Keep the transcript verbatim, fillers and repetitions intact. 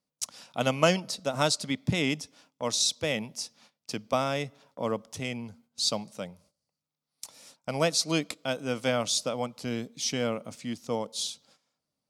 an amount that has to be paid or spent to buy or obtain something. And let's look at the verse that I want to share a few thoughts